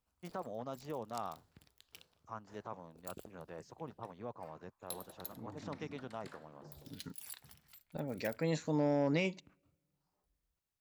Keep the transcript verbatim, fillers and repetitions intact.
多分同じような感じで多分やってるので、そこに多分違和感は絶対私は、私の経験上ないと思います。なんか逆にそのネイティ